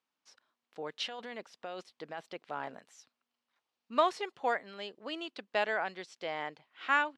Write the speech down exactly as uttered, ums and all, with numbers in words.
for children exposed to domestic violence. Most importantly, we need to better understand how